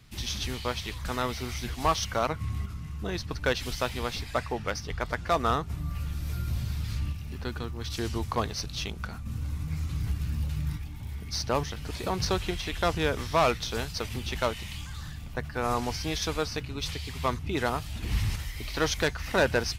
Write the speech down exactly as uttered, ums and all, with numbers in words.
czyścimy właśnie kanały z różnych maszkar. No i spotkaliśmy ostatnio właśnie taką bestię, Katakana. I tego właściwie był koniec odcinka. Więc dobrze, tutaj on całkiem ciekawie walczy, całkiem ciekawy, taki, taka mocniejsza wersja jakiegoś takiego wampira. Taki troszkę jak Freders